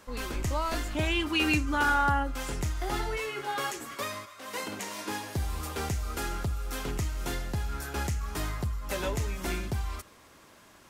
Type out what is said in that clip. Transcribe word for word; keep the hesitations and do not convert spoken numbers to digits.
Wee Wee Vlogs. Hey, Wee Wee Vlogs. Hello, Wee Wee Vlogs. Hello, Wee Wee.